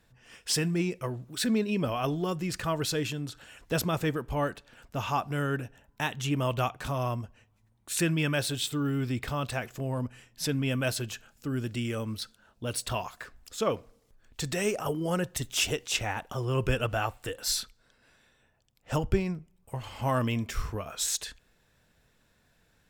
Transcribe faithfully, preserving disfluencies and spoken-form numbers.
Send me a send me an email. I love these conversations. That's my favorite part. the hop nerd at gmail dot com. Send me a message through the contact form. Send me a message through the D Ms. Let's talk. So today I wanted to chit chat a little bit about this. Helping or harming trust.